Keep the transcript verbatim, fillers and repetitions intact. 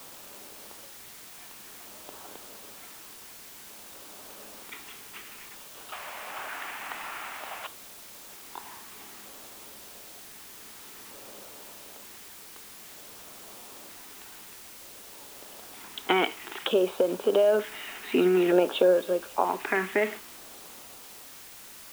And it's case sensitive, so you need to make sure it's like all perfect.